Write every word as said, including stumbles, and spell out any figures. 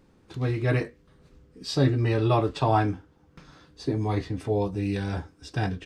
to where you get it. It's saving me a lot of time sitting waiting for the, uh, the standard